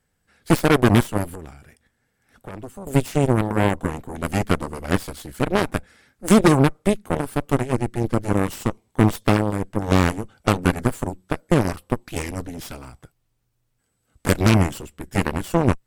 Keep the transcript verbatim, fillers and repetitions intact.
Si sarebbe messo a volare. Quando fu vicino al luogo in cui la vita doveva essersi fermata, vide una piccola fattoria dipinta di rosso, con stalla e pollaio, alberi da frutta e orto pieno di insalata. Per non insospettire nessuno,